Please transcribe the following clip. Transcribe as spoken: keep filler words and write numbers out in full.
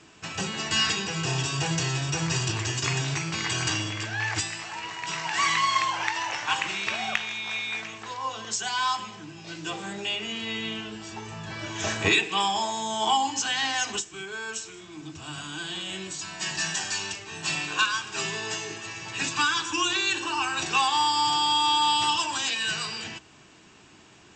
It moans and whispers through the pines. I know it's my sweetheart calling.